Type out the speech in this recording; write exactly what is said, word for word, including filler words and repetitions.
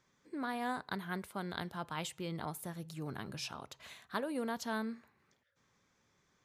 Meyer anhand von ein paar Beispielen aus der Region angeschaut. Hallo Jonathan.